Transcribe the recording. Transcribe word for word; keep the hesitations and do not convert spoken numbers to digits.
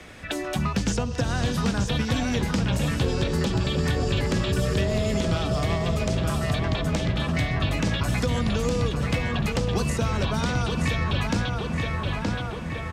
Sometimes when I feel pain in my heart, I don't know what's all about.